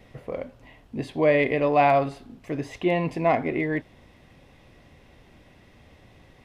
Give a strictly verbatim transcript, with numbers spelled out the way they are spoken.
foot. This way it allows for the skin to not get irritated.